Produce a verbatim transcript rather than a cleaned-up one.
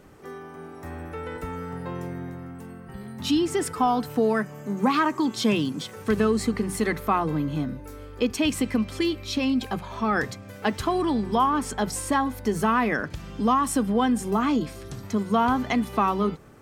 Jesus called for radical change for those who considered following him. It takes a complete change of heart, a total loss of self-desire, loss of one's life to love and follow